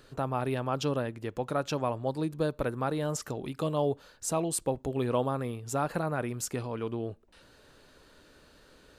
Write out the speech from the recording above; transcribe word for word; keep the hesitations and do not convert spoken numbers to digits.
Tá Maria Maggiore, kde pokračoval v modlitbe pred mariánskou ikonou Salus Populi Romani, záchrana rímskeho ľudu.